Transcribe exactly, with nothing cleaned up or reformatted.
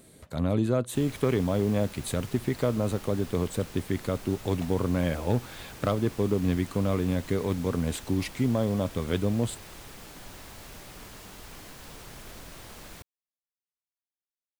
kanalizácií, ktorí majú nejaký certifikát. Na základe toho certifikátu odborného pravdepodobne vykonali nejaké odborné skúšky, majú na to vedomosť.